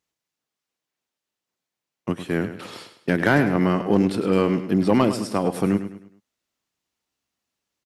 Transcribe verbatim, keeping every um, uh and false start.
Okay. Ja, geil, Hammer. Und ähm, im Sommer ist es da auch vernünftig